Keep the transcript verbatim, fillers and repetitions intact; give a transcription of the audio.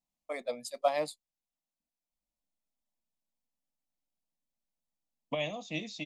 para que también sepas eso. Bueno, sí, sí,